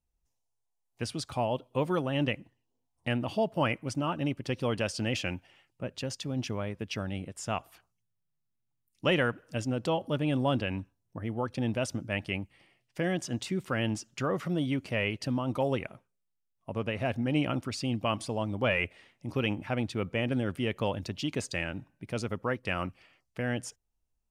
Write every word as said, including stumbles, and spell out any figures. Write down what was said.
This was called overlanding, and the whole point was not any particular destination, but just to enjoy the journey itself. Later, as an adult living in London, where he worked in investment banking, Ferenc and two friends drove from the U K to Mongolia. Although they had many unforeseen bumps along the way, including having to abandon their vehicle in Tajikistan because of a breakdown, Ferenc